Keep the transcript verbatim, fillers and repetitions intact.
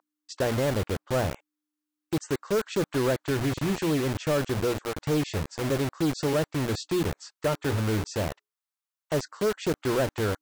is dynamic at play. It's the clerkship director who's usually in charge of those rotations, and that includes selecting the students, Doctor Hamoud said. As clerkship director,